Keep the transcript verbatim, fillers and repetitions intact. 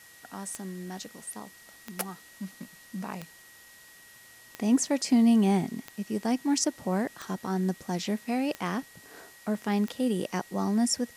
awesome, magical self. Mwah. Bye. Thanks for tuning in. If you'd like more support, hop on the Pleasure Fairy app or find Katie at wellness with